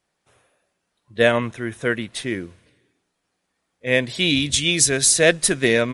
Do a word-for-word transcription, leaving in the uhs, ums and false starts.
down through thirty-two. And he, Jesus, said to them,